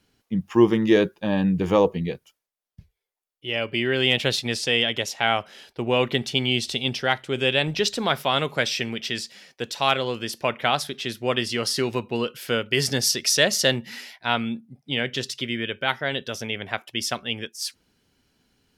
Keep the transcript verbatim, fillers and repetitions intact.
improving it and developing it. Yeah, it'll be really interesting to see, I guess, how the world continues to interact with it. And just to my final question, which is the title of this podcast, which is what is your silver bullet for business success? And, um, you know, just to give you a bit of background, it doesn't even have to be something that's